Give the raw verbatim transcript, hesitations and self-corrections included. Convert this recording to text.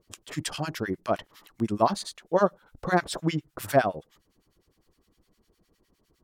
too tawdry, but we lost, or perhaps we fell.